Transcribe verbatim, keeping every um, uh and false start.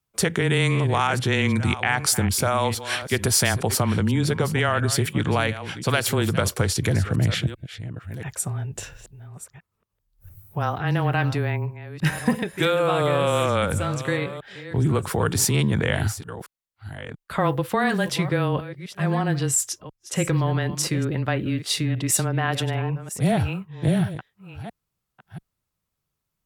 ticketing, lodging, the acts themselves, get to sample some of the music of the artist if you'd like. So that's really the best place to get information. Excellent. Well, I know what I'm doing. Good. Sounds great. We look forward to seeing you there. All right. Carl, before I let you go, I want to just take a moment to invite you to do some imagining. Yeah, yeah.